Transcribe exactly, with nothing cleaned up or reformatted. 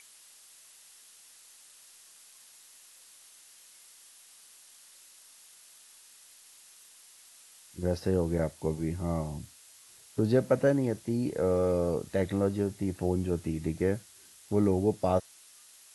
वैसे ही हो गया आपको भी, हाँ। तुझे पता नहीं, इतनी टेक्नोलॉजी होती, फ़ोन जो थी, ठीक है, वो लोगों पास